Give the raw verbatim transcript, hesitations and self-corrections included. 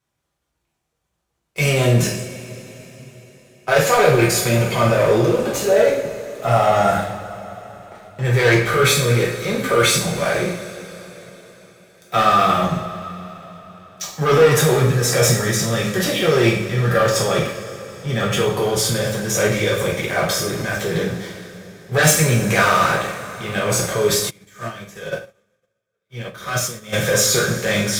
And I thought I would expand upon that a little bit today, uh, in a very personal yet impersonal way, um, related to what we've been discussing recently, particularly in regards to, like, you know, Joel Goldsmith and this idea of, like, the absolute method and resting in God, you know, as opposed to trying to, you know, constantly manifest certain things